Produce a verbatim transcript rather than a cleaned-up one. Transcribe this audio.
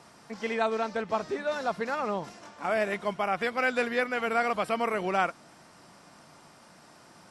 ¿Tranquilidad durante el partido en la final o no? A ver, en comparación con el del viernes, verdad que lo pasamos regular.